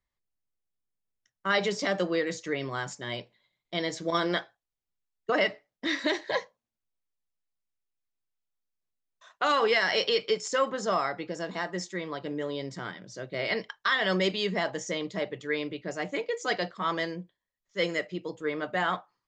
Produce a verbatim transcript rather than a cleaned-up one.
I just had the weirdest dream last night, and it's one. Go ahead. Oh yeah, it, it, it's so bizarre because I've had this dream like a million times. Okay, and I don't know, maybe you've had the same type of dream because I think it's like a common thing that people dream about.